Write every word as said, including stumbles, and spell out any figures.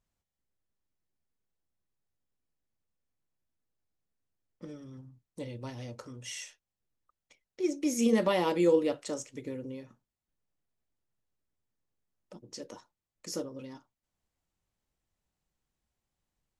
Hmm, nereye bayağı yakınmış. Biz biz yine bayağı bir yol yapacağız gibi görünüyor. Bence de. Güzel olur ya.